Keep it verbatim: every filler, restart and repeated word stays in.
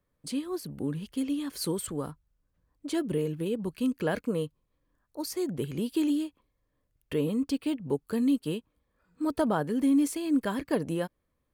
مجھے اس بوڑھے کے لیے افسوس ہوا جب ریلوے بکنگ کلرک نے اسے دہلی کے لیے ٹرین ٹکٹ بک کرنے کے متبادل دینے سے انکار کر دیا۔